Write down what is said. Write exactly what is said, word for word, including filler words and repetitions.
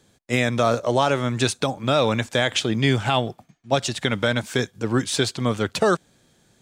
And uh, a lot of them just don't know. And if they actually knew how much it's going to benefit the root system of their turf,